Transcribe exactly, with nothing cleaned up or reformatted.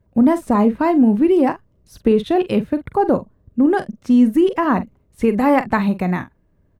ᱚᱱᱟ ᱥᱟᱭ-ᱯᱷᱟᱭ ᱢᱩᱵᱷᱤ ᱨᱮᱭᱟᱜ special effect ᱠᱚᱫᱚ ᱱᱩᱱᱟᱹᱜ ᱪᱤᱡᱤ ᱟᱨ ᱥᱮᱫᱟᱭᱟᱜ ᱛᱟᱦᱮᱸ ᱠᱟᱱᱟ ᱾